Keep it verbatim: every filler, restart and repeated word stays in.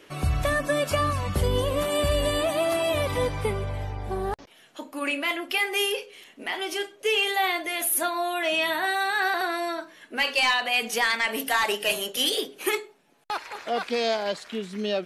कुड़ी मैनू कहंदी मैनू जुत्ती लैंदे सोहणिया, मैं क्या बे जाना भिखारी कहीं की। Okay, excuse me.